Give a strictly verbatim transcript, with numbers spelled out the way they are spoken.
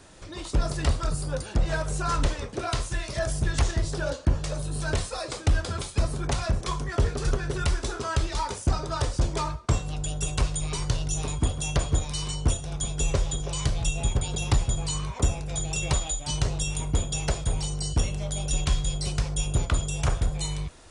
Nicht, dass ich wüsste, ihr habt Zahnweh, Plan C ist Geschichte. Das ist ein Zeichen, ihr müsst das begreifen. Guck mir bitte, bitte, bitte mal die Axt am Leichen machen.